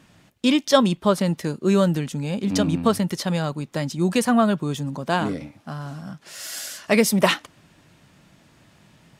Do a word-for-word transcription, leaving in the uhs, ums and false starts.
일 점 이 퍼센트 의원들 중에 일 점 이 퍼센트 음. 참여하고 있다. 이제 요게 상황을 보여주는 거다. 예. 아, 알겠습니다.